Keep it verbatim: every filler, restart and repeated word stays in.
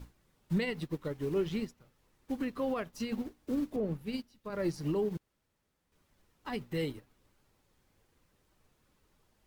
médico cardiologista, publicou o artigo Um Convite para Slow. A ideia